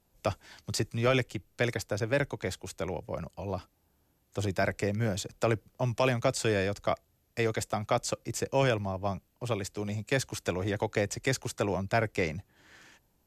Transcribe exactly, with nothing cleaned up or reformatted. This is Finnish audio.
mutta sitten joillekin pelkästään se verkkokeskustelu on voinut olla tosi tärkeä myös. Että oli, on paljon katsojia, jotka ei oikeastaan katso itse ohjelmaa, vaan osallistuu niihin keskusteluihin ja kokee, että se keskustelu on tärkein